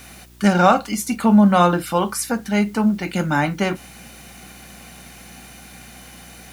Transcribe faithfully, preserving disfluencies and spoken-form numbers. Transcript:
Der Rat ist die kommunale Volksvertretung der Gemeinde